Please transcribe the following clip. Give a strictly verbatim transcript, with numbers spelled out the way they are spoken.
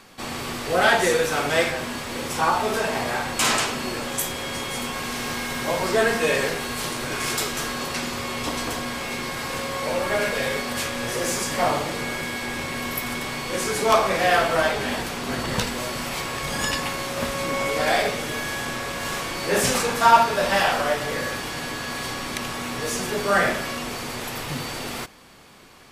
What I do is I make the top of the hat. What we're going to do, what we're going to do is this is cold. This is what we have right now. Okay? This is the top of the hat right here. This is the brim.